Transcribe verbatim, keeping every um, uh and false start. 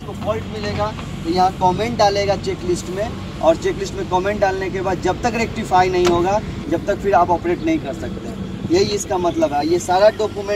तो फॉल्ट मिलेगा तो यहाँ कमेंट डालेगा चेक लिस्ट में, और चेक लिस्ट में कमेंट डालने के बाद जब तक रेक्टिफाई नहीं होगा जब तक फिर आप ऑपरेट नहीं कर सकते। यही इसका मतलब है। ये सारा डॉक्यूमेंट